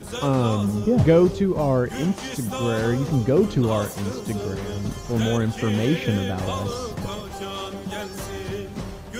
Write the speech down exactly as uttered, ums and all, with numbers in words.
Um, yeah. Go to our Instagram. You can go to our Instagram for more information about us.